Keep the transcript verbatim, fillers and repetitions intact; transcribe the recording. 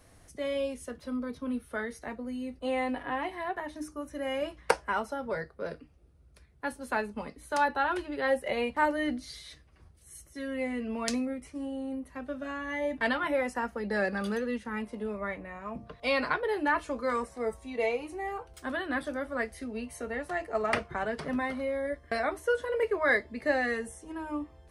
Today, September twenty-first, I believe, and I have fashion school today. I also have work, but that's besides the point. So I thought I would give you guys a college student morning routine type of vibe. I know my hair is halfway done. I'm literally trying to do it right now, and I've been a natural girl for a few days now. I've been a natural girl for like two weeks, so there's like a lot of product in my hair, but I'm still trying to make it work because, you know,